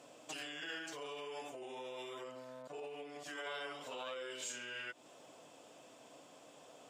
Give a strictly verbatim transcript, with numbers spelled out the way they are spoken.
至诚魂，同卷海誓。